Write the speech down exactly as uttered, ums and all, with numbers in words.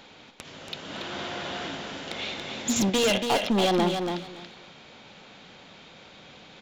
сбер отмена